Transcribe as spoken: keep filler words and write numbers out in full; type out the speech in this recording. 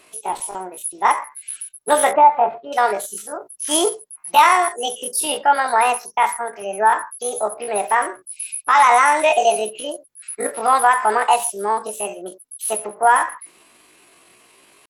Personne de ce qui va. Donc, l'auteur s'inscrit dans le ciseau qui, dans l'écriture comme un moyen efficace contre les lois qui oppriment les femmes, par la langue et les écrits, nous pouvons voir comment elle surmonte ses limites. C'est pourquoi